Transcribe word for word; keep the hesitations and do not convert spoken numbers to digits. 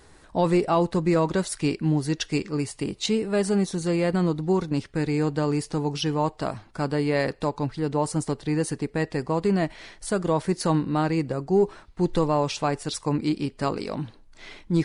Ovi autobiografski muzički listići vezani su za jedan od burnih perioda Listovog života, kada je tokom hiljadu osamsto trideset pete. godine sa groficom Marie Dagu putovao Švajcarskom i Italijom.